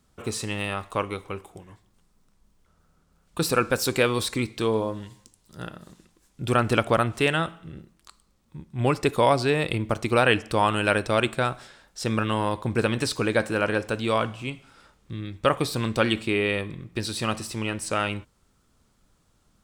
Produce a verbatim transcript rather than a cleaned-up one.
che se ne accorga qualcuno. Questo era il pezzo che avevo scritto eh, durante la quarantena. Molte cose, e in particolare il tono e la retorica, sembrano completamente scollegate dalla realtà di oggi, mh, però questo non toglie che penso sia una testimonianza in-